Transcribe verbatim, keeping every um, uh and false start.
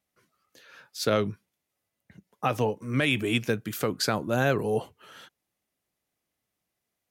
So I thought maybe there'd be folks out there or